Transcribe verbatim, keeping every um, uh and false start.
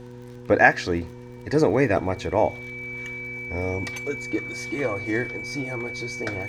But actually, it doesn't weigh that much at all. Um, let's get the scale here and see how much this thing actually